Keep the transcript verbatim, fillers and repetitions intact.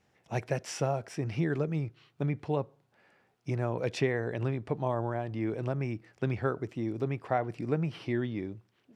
Like, that sucks. And here, let me let me pull up, you know, a chair and let me put my arm around you and let me let me hurt with you. Let me cry with you. Let me hear you.